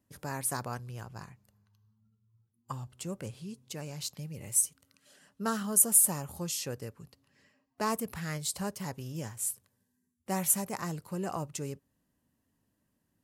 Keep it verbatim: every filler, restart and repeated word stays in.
بر زبان می آورد. آبجو به هیچ جایش نمی رسید. مهازا سرخوش شده بود. بعد پنج تا طبیعی است. درصد الکل آبجوی